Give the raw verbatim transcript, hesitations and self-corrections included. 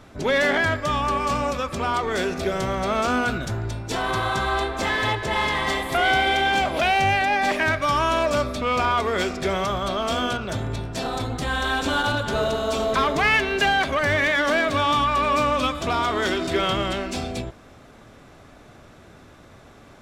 Where have all the flowers gone? Long time passing. Oh, where have all the flowers gone? Long time ago. I wonder where have all the flowers gone?